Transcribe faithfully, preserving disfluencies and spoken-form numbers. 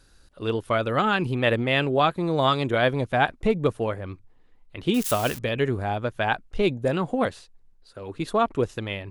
A little farther on, he met a man walking along and driving a fat pig before him, and he thought it better to have a fat pig than a horse, so he swapped with the man.